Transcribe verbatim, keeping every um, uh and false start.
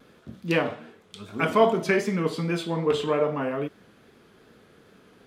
Yeah, really I thought the tasting notes on this one was right up my alley.